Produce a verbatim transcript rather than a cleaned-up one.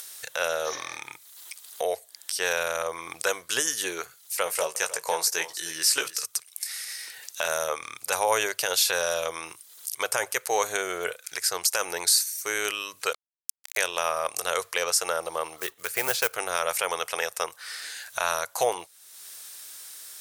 Um, och um, den blir ju framförallt jättekonstig i slutet. Um, det har ju kanske, med tanke på hur liksom stämningsfylld hela den här upplevelsen är när man befinner sig på den här främmande planeten, uh, kontra